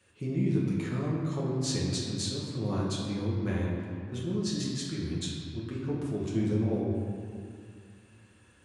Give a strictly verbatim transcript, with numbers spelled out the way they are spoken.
He knew that the calm common sense and self-reliance of the old man, as well as his experience, would be helpful to them all.